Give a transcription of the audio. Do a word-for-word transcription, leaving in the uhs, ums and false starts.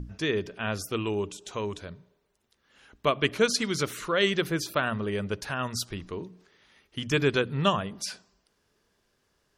did as the Lord told him. But because he was afraid of his family and the townspeople, he did it at night